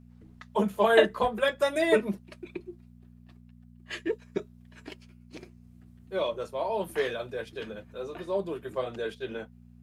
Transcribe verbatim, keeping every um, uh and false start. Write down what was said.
Und Pfeil komplett daneben. Ja, das war auch ein Fail an der Stelle. Also du bist auch durchgefallen an der Stelle.